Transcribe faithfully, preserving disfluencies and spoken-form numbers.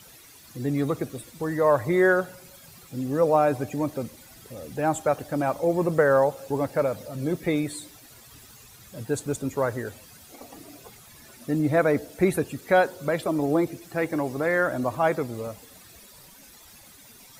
And then you look at the, where you are here, and you realize that you want the uh, downspout to come out over the barrel. We're going to cut a, a new piece at this distance right here. Then you have a piece that you cut based on the length that you've taken over there and the height of the